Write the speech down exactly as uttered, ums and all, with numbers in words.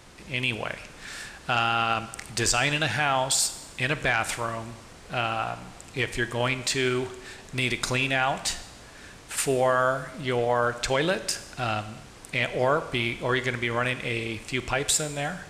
anyway. Um, designing a house in a bathroom, um, if you're going to need a clean out for your toilet, um, and, or be or you're going to be running a few pipes in there,